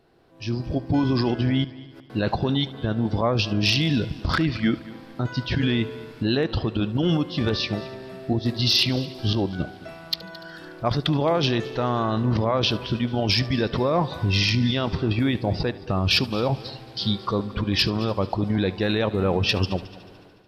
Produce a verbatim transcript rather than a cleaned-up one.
Je vous propose aujourd'hui la chronique d'un ouvrage de Gilles Prévieux intitulé « Lettres de non-motivation » aux éditions Zone. Alors cet ouvrage est un ouvrage absolument jubilatoire. Julien Prévieux est en fait un chômeur qui, comme tous les chômeurs, a connu la galère de la recherche d'emploi.